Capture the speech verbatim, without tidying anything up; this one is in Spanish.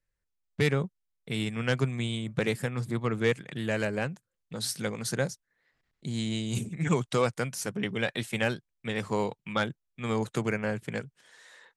Pero eh, en una con mi pareja nos dio por ver La La Land, no sé si la conocerás, y me gustó bastante esa película. El final me dejó mal, no me gustó para nada el final.